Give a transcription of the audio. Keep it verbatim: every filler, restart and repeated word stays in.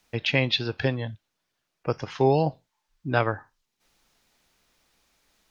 may change his opinion, but the fool, never.